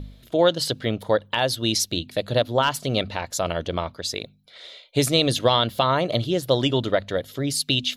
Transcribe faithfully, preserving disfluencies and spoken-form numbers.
for the Supreme Court as we speak that could have lasting impacts on our democracy. His name is Ron Fine, and he is the legal director at Free Speech